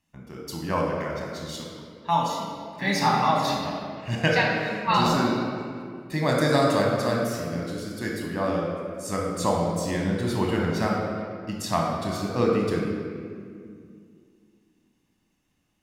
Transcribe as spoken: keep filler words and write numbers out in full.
的主要的感想是什么？好奇，非常好奇。就是听完这张专专辑呢，就是最主要的总总结呢，就是我觉得很像一场就是二 D 九。